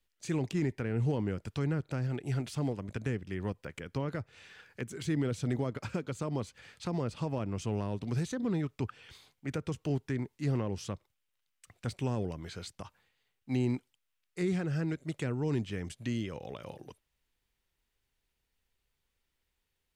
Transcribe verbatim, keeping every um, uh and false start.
silloin kiinnittänyt huomioon, että toi näyttää ihan, ihan samalta, mitä David Lee Roth tekee. Tuo aika, että siinä mielessä niin kuin aika, aika samas, samais havainnossa ollaan oltu. Mutta hei, semmoinen juttu, mitä tuossa puhuttiin ihan alussa tästä laulamisesta, niin eihän hän nyt mikään Ronnie James Dio ole ollut.